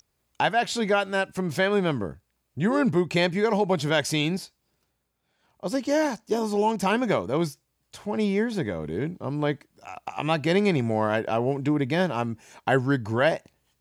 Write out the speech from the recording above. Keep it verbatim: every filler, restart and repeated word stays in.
I've actually gotten that from a family member. You were in boot camp. You got a whole bunch of vaccines. I was like, yeah, yeah, that was a long time ago. That was twenty years ago, dude. I'm like, I'm not getting any more. I, I won't do it again. I'm, I regret